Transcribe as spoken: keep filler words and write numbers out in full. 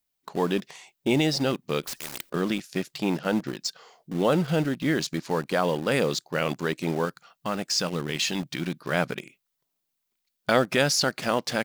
recorded in his notebooks in the early fifteen hundreds, one hundred years before Galileo's groundbreaking work on acceleration due to gravity. Our guests are Caltech